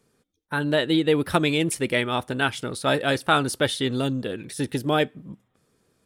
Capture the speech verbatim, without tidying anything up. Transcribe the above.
And they they were coming into the game after nationals. So I, I found, especially in London, because my